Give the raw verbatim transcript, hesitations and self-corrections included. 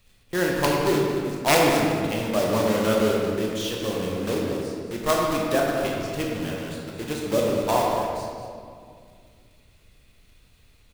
Here in Kongfu, always entertained by one or another of the big ship-owning nobles, they probably deprecate his table manners, but they just love his politics.